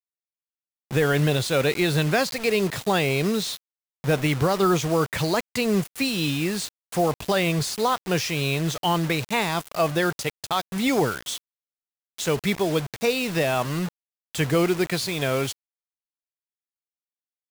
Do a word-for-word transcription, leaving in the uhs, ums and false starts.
there in Minnesota is investigating claims that the brothers were collecting fees for playing slot machines on behalf of their TikTok viewers. So people would pay them to go to the casinos